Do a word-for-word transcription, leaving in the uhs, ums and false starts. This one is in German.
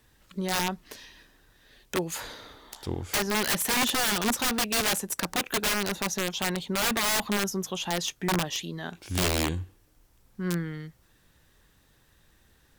Ja, doof. Doof. Also ein Essential in unserer W G, was jetzt kaputt gegangen ist, was wir wahrscheinlich neu brauchen, ist unsere scheiß Spülmaschine. Wie? Hm.